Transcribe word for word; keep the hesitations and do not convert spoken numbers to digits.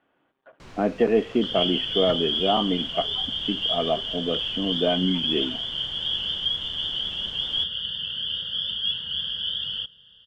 Intéressé par l'histoire des armes, il participe à la fondation d'un musée.